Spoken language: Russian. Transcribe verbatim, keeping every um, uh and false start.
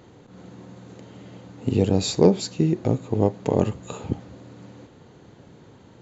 ярославский аквапарк